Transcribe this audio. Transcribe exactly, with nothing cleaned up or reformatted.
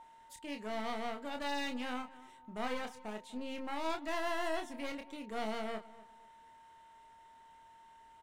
Wielkiego gadania, bo ja spać nie mogę z wielkiego